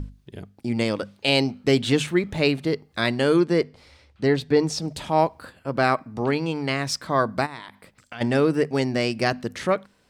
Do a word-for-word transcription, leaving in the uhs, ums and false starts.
Yeah. You nailed it. And they just repaved it. I know that there's been some talk about bringing NASCAR back. I know that when they got the truck